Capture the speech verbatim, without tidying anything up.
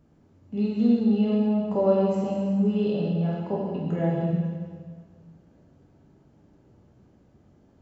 Lily Neo, Goi Seng Hui, and Yaacob Ibrahim.